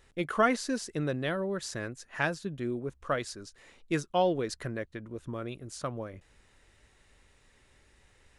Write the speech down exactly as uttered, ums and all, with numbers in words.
A crisis in the narrower sense has to do with prices, is always connected with money in some way.